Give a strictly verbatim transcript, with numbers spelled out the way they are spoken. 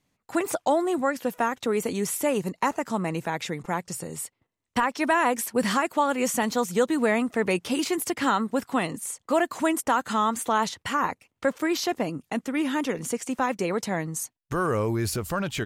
Quince only works with factories that use safe and ethical manufacturing practices. Pack your bags with high-quality essentials you'll be wearing for vacations to come with Quince. Go to quince.com slash pack for free shipping and three sixty-five day returns. Burrow is a furniture